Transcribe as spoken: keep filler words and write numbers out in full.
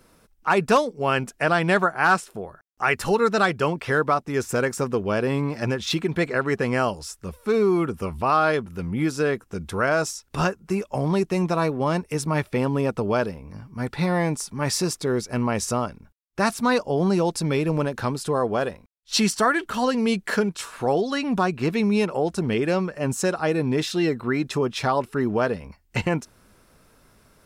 I don't want, and I never asked for. I told her that I don't care about the aesthetics of the wedding and that she can pick everything else. The food, the vibe, the music, the dress. But the only thing that I want is my family at the wedding. My parents, my sisters, and my son. That's my only ultimatum when it comes to our wedding. She started calling me controlling by giving me an ultimatum and said I'd initially agreed to a child-free wedding. And